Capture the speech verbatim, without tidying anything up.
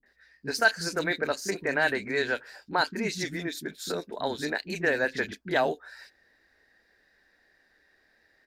Destaca-se também pela centenária Igreja Matriz Divino Espírito Santo, a usina hidrelétrica de Piau,